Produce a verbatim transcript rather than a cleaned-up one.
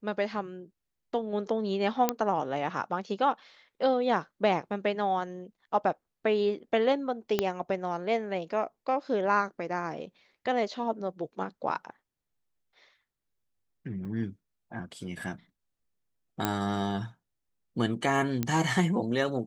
มันไปทำตรงนู้นตรงนี้ในห้องตลอดเลยอะค่ะบางทีก็เอออยากแบกมันไปนอนเอาแบบไปไปเล่นบนเตียงเอาไปนอนเล่นอะไรก็ก็คือลากไปได้ก็เลยชอบโน้ตบุ๊กมากกว่าอืมโอเคครับเอ่อเหมือนกันถ้าได้ผมเลือกผม